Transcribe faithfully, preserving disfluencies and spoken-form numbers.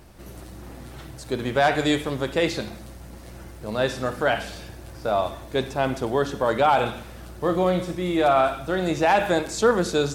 It's good to be back with you from vacation. Feel nice and refreshed. So, good time to worship our God. And we're going to be, uh, during these Advent services,